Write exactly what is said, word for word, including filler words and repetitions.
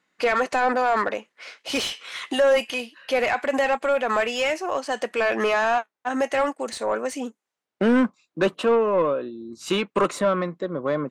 que ya me está dando hambre. Lo de que quieres aprender a programar y eso, o sea, ¿te planeas meter a un curso o algo así? Mm, de hecho, sí, próximamente me voy a meter